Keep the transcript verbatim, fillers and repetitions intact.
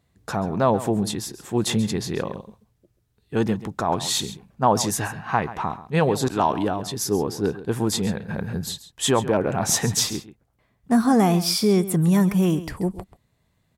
刊物。那我父母其实父亲其实有有点不高兴，那我其实很害怕，因为我是老幺，其实我是对父亲很很很希望不要让他生气。那后来是怎么样可以突